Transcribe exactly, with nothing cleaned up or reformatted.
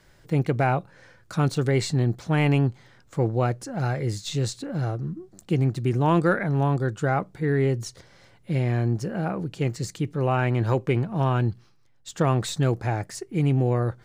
Think about conservation and planning for what uh, is just um, getting to be longer and longer drought periods, and uh, we can't just keep relying and hoping on strong snowpacks anymore.